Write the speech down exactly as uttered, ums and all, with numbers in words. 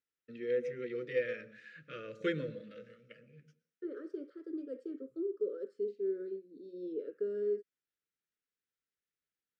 感觉这个有点呃灰蒙蒙的这种感觉。对，而且它的那个建筑风格其实也跟